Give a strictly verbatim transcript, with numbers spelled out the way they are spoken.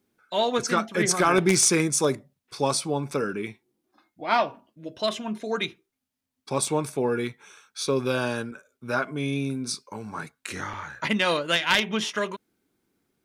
All within three hundred. It's got to be Saints like plus one thirty. Wow. Well, plus one forty. Plus one forty. So then that means, oh my God. I know. Like I was struggling.